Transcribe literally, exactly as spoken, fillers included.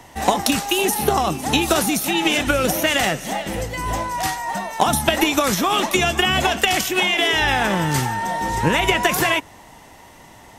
aki tiszta, igazi szívéből szeret, az pedig a Zsolti, a drága testvérem. Legyetek szeretettel!